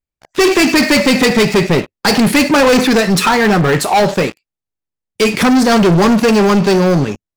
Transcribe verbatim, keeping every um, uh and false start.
Fake, fake, fake, fake, fake, fake, fake, fake, fake. I can fake my way through that entire number. It's all fake. It comes down to one thing and one thing only.